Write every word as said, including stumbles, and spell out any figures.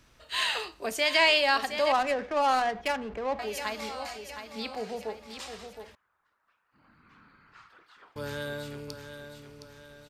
我现在有很多网友说叫你给我补财，你你补不补？你补不补？